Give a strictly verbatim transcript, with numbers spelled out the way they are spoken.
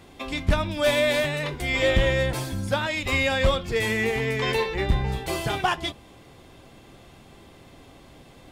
Kikamwe, yeah, zaidi ya yote utabaki